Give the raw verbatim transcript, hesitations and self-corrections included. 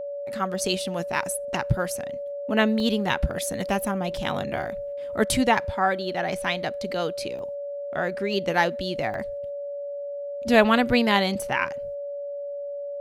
conversation with that, that person, when I'm meeting that person, if that's on my calendar, or to that party that I signed up to go to or agreed that I would be there? Do I want to bring that into that?